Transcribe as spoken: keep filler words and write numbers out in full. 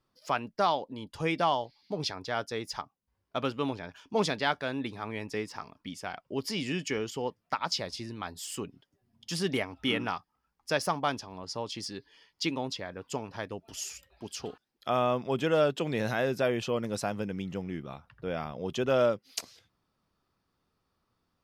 反倒你推到梦想家这一场啊，不是不是梦想家，梦想家跟领航员这一场比赛，我自己就是觉得说打起来其实蛮顺的，就是两边啦、啊，在上半场的时候，其实进攻起来的状态都不不错。呃，我觉得重点还是在于说那个三分的命中率吧。对啊，我觉得